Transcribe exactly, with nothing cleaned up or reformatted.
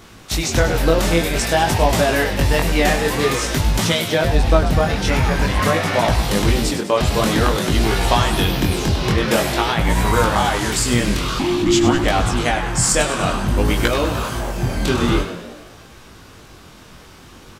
He started locating his fastball better, and then he added his changeup, his Bugs Bunny changeup, and his breaking ball. Yeah, we didn't see the Bugs Bunny early. He would find it and end up tying a career high. You're seeing strikeouts. He had seven of them. But we go to the